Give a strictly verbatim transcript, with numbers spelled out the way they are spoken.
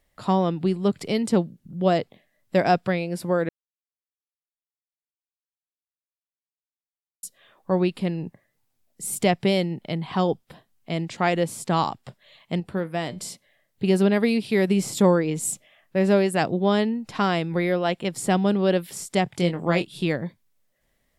column, we looked into what their upbringings were, where we can step in and help and try to stop and prevent. Because whenever you hear these stories, there's always that one time where you're like, if someone would have stepped in right here,